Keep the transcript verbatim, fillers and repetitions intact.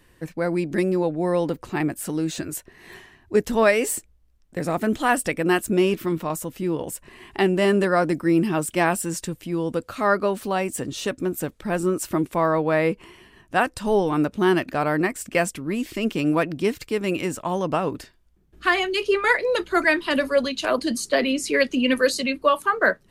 where we bring you a world of climate solutions. With toys, there's often plastic, and that's made from fossil fuels. And then there are the greenhouse gases to fuel the cargo flights and shipments of presents from far away. That toll on the planet got our next guest rethinking what gift-giving is all about. Hi, I'm Nikki Martin, the program head of early childhood studies here at the University of Guelph-Humber.